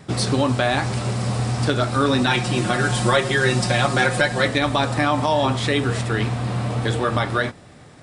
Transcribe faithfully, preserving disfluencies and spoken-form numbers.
It's going back to the early nineteen hundreds, right here in town. Matter of fact, right down by Town Hall on Shaver Street is where my great